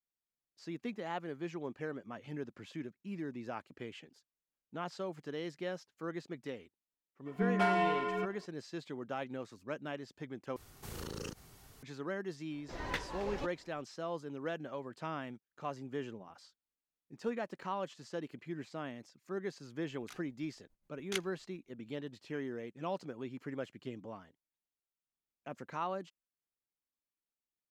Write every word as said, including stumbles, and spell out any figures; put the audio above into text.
So you'd think that having a visual impairment might hinder the pursuit of either of these occupations. Not so for today's guest, Fergus McDade. From a very early age, Fergus and his sister were diagnosed with retinitis pigmentosa, which is a rare disease that slowly breaks down cells in the retina over time, causing vision loss. Until he got to college to study computer science, Fergus's vision was pretty decent, but at university, it began to deteriorate, and ultimately, he pretty much became blind. After college,